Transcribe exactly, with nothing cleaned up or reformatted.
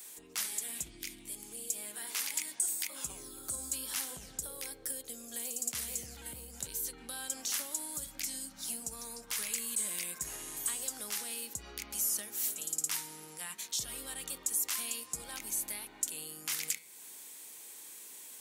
Show you how to get this pay, will I be stacking?